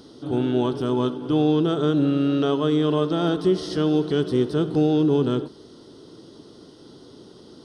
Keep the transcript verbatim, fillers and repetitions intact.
وتودون أن غير ذات الشوكة تكون لكم